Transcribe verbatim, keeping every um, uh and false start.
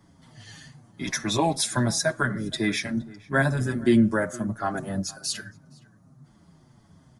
Each results from a separate mutation rather than being bred from a common ancestor.